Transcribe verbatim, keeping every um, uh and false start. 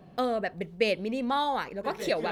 เออแบบเบสมินิมอลอ่ะแล้วก็เขียวแบบ